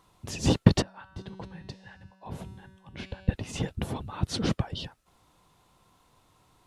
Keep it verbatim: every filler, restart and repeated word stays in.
Sie sich bitte an, die Dokumente in einem offenen und standardisierten Format zu speichern.